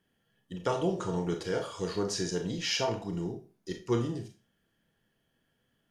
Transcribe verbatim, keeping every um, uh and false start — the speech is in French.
Il part donc en Angleterre rejoindre ses amis Charles Gounod et Pauline.